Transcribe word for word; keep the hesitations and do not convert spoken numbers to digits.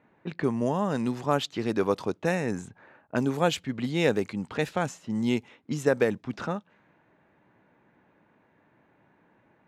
Quelques mois, un ouvrage tiré de votre thèse, un ouvrage publié avec une préface signée Isabelle Poutrin,